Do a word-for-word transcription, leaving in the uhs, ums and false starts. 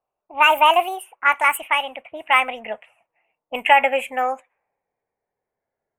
Rhizallaries are classified into three primary groups: intradivisional,